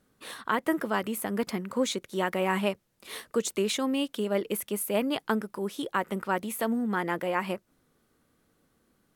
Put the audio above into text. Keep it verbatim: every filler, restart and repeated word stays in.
आतंकवादी संगठन घोषित किया गया है। कुछ देशों में केवल इसके सैन्य अंग को ही आतंकवादी समूह माना गया है।